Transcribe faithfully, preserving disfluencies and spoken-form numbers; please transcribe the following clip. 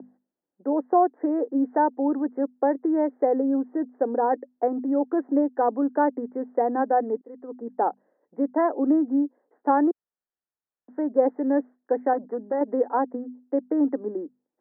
दो सौ छह ईसा पूर्व च परतियै सेल्यूसिड सम्राट एंटियोकस ने काबुल घाटी च सैना दा नेतृत्व कीता, जित्थै उ'नेंगी स्थानी फेगेसिनस कशा जुद्धै दे हाथी ते भेंट मिली।